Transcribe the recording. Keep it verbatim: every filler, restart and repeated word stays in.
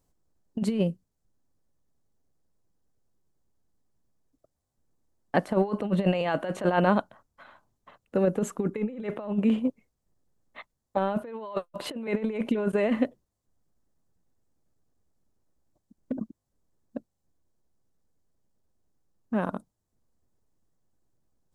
जी। अच्छा, वो तो मुझे नहीं आता चलाना। तो मैं तो स्कूटी नहीं ले पाऊंगी। हाँ, फिर वो ऑप्शन मेरे लिए क्लोज है। हाँ।